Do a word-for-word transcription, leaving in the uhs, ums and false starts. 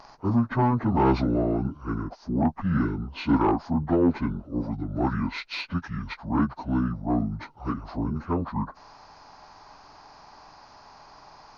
I return to Mazalon, and at four p m set out for Dalton over the muddiest, stickiest red clay roads I ever encountered.